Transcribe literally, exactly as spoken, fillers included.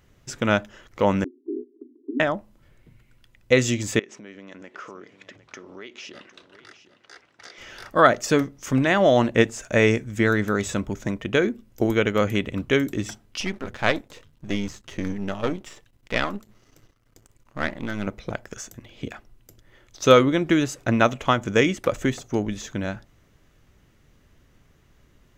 Just gonna go on the now. As you can see, it's moving in the correct direction. Alright, so from now on, it's a very, very simple thing to do. All we've got to go ahead and do is duplicate these two nodes down. Right, and I'm going to plug this in here. So we're going to do this another time for these, but first of all, we're just going to